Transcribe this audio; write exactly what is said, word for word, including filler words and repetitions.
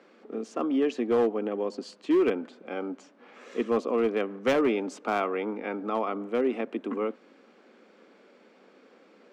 uh, some years ago when I was a student, and it was already very inspiring, and now I'm very happy to work